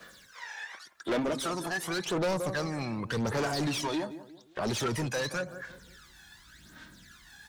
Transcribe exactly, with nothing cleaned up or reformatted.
لما رحت اشتغلت في حاجه فريتشر ده فكان كان مكان عالي شويه، عالي شويتين ثلاثه.